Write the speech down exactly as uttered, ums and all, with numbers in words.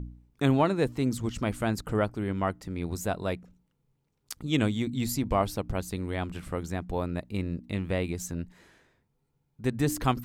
And one of the things which my friends correctly remarked to me was that, like, you know, you, you see Barca pressing Real Madrid, for example, in the, in, in Vegas, and the discomfort